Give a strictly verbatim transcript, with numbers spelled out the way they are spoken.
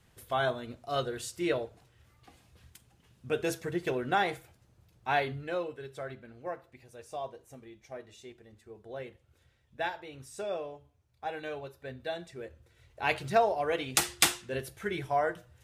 filing other steel. But this particular knife, I know that it's already been worked because I saw that somebody tried to shape it into a blade. That being so, I don't know what's been done to it. I can tell already that it's pretty hard.